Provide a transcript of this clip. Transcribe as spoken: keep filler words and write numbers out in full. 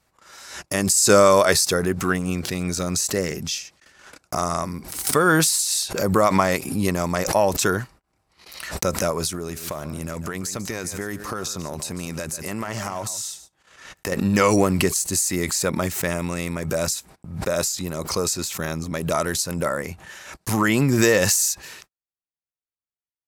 And so I started bringing things on stage. Um, first, I brought my, you know, my altar. Thought that was really fun, you know, bring something that's very personal to me, that's in my house, that no one gets to see except my family, my best, best, you know, closest friends, my daughter Sundari. Bring this